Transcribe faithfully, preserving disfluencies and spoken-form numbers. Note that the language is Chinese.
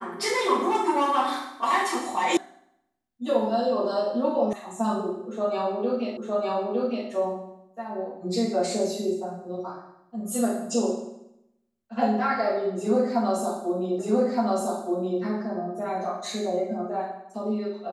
真的有那么多吗？我还挺怀疑。有的有的，如果好像比如说你要五六点，比如说你要五六点钟在我们这个社区里散步的话，那你基本上就很大概率你就会看到小狐狸，你就会看到小狐狸，它可能在找吃的，也可能在草地里跑来